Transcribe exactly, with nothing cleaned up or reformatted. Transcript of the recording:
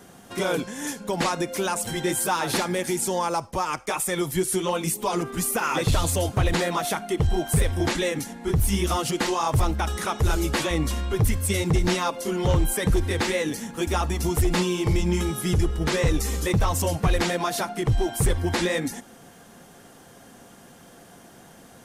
Gueule, combat de classe puis des âges, jamais raison à la barre car c'est le vieux selon l'histoire le plus sage. Les temps sont pas les mêmes à chaque époque, c'est problème. Petit range-toi avant que t'attrapes la migraine. Petite c'est indéniable, tout le monde sait que t'es belle. Regardez vos ennemis, mène une vie de poubelle. Les temps sont pas les mêmes à chaque époque, c'est problème.